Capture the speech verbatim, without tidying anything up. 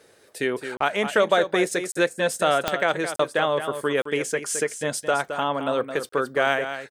To uh, intro uh, by, by Basic Sickness. Uh, check out his stuff. Download for free at basic sickness dot com. Another Pittsburgh guy.